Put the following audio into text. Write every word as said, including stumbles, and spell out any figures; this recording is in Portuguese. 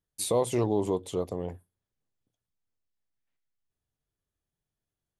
Só se jogou os outros já também.